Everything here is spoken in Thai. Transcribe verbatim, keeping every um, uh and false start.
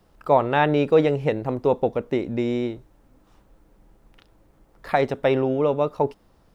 ก่อนหน้านี้ก็ยังเห็นทำตัวปกติดีใครจะไปรู้แล้วว่าเขา